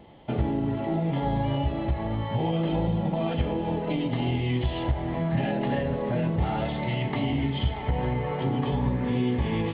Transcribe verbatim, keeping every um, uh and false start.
Boldog vagyok így is, nem lesz ez másképp is, tudom így is.